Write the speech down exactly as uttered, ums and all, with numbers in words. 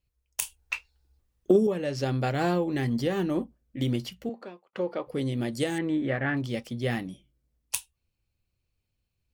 Ua la zambarau na njano limechipuka kutoka kwenye majani ya rangi ya kijani.